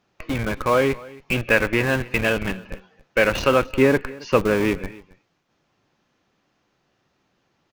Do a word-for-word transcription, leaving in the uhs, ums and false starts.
y McCoy intervienen finalmente, pero solo Kirk sobrevive.